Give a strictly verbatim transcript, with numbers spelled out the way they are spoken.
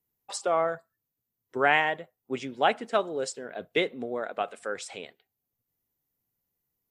star, Brad, would you like to tell the listener a bit more about The First Hand?